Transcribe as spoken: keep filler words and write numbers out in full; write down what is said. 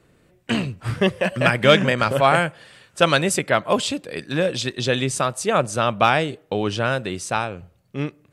Magog, même affaire. Tu sais, à un moment donné, c'est comme, oh shit, là, je, je l'ai senti en disant bye aux gens des salles. Mm.